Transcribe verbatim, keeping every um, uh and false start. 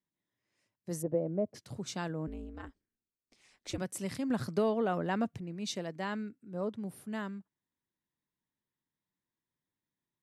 וזה באמת תחושה לא נעימה. כשמצליחים לחדור לעולם הפנימי של אדם מאוד מופנם,